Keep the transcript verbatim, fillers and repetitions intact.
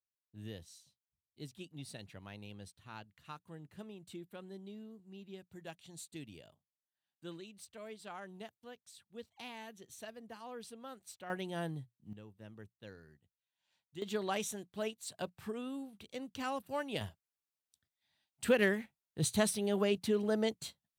This is Geek News Central. My name is Todd Cochran, coming to you from the New Media Production Studio. The lead stories are Netflix with ads at seven dollars a month starting on November third. Digital license plates approved in California. Twitter is testing a way to limit